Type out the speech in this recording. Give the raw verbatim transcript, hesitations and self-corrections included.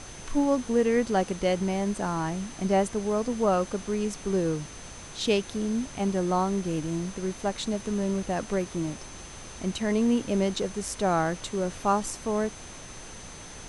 The pool glittered like a dead man's eye, and as the world awoke, a breeze blew, shaking and elongating the reflection of the moon without breaking it, and turning the image of the star to a phosphoric